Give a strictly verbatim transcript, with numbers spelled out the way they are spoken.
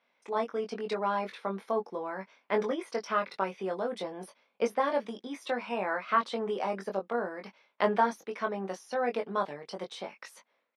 likely to be derived from folklore and least attacked by theologians, is that of the Easter hare hatching the eggs of a bird and thus becoming the surrogate mother to the chicks.